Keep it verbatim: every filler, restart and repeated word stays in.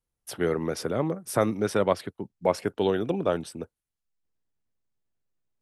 Gitmiyorum mesela ama sen mesela basketbol basketbol oynadın mı daha öncesinde?